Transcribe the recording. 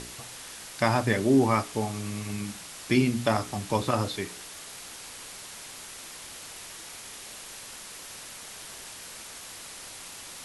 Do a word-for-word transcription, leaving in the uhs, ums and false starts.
cajas de agujas, con tintas, con cosas así.